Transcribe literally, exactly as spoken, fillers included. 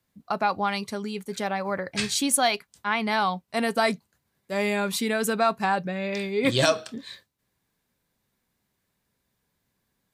about wanting to leave the Jedi Order. And she's like, I know. And it's like, damn, she knows about Padme. Yep.